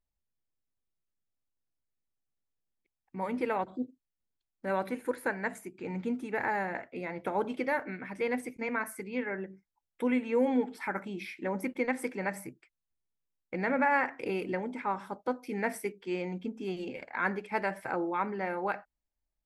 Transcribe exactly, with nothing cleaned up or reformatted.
ما هو انت لو عطيتي لو عطيتي الفرصه لنفسك انك انت بقى يعني تقعدي كده، م، هتلاقي نفسك نايمه على السرير طول اليوم وما بتتحركيش لو انت سبتي نفسك لنفسك. انما بقى إيه، لو انت خططتي لنفسك انك انت عندك هدف او عامله وقت